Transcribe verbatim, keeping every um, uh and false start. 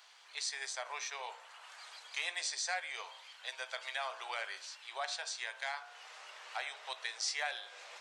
ese desarrollo que es necesario en determinados lugares. Y vaya si acá hay un potencial